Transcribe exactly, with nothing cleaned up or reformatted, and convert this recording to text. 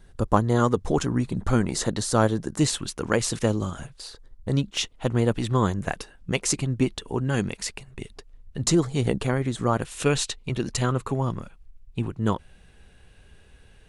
but by now the Puerto Rican ponies had decided that this was the race of their lives, and each had made up his mind that, Mexican bit or no Mexican bit, until he had carried his rider first into the town of Coamo, he would not.